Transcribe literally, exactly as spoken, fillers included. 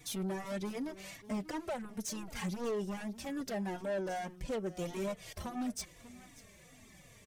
Junairin, Gambarubjin Tari, young Canada Lola, Pebedele, Thomas.